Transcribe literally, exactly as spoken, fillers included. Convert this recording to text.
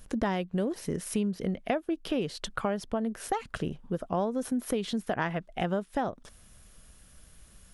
The diagnosis seems in every case to correspond exactly with all the sensations that I have ever felt.